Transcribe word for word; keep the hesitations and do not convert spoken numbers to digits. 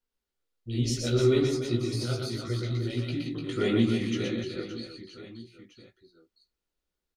These elements did you subsequently make it into any future episodes.